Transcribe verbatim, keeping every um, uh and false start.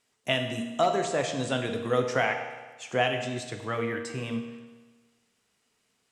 And the other session is under the Grow track, Strategies to Grow Your Team.